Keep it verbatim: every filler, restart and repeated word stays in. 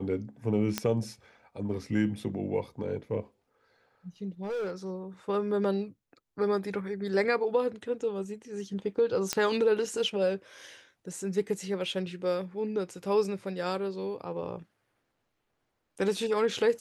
von der, von der Distanz anderes Leben zu beobachten einfach. Auf jeden Fall. Also vor allem, wenn man, wenn man die doch irgendwie länger beobachten könnte, man sieht, wie sie sich entwickelt. Also es wäre unrealistisch, weil das entwickelt sich ja wahrscheinlich über Hunderte, Tausende von Jahren so, aber wäre natürlich auch nicht schlecht.